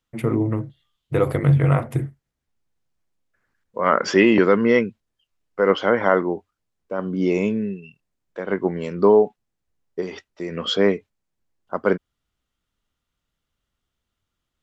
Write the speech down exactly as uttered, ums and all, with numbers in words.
hecho alguno de los que mencionaste. Ah, sí, yo también. Pero ¿sabes algo? También te recomiendo, este, no sé, aprender